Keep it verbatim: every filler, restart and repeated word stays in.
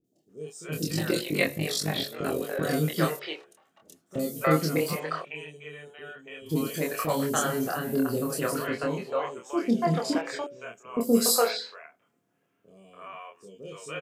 So did you get the impression that the young people I was meeting the between the Commons and, and, and those younger than you thought? I don't think so. Because